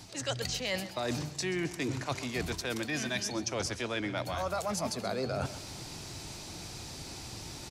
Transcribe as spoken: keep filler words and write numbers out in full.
He's got the chin. I do think Cocky Yet Determined is an excellent choice if you're leaning that way. Oh, that one's not too bad either.